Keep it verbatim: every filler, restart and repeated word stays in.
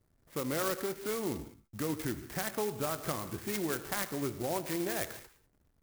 America soon. Go to tackle dot com to see where Tackle is launching next.